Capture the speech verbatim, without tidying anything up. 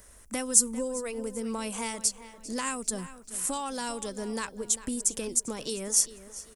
There was a roaring within my head, louder, far louder than that which beat against my ears.